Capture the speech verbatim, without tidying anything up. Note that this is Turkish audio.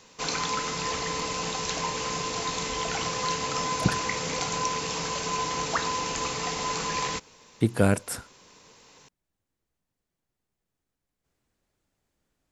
Bir kart.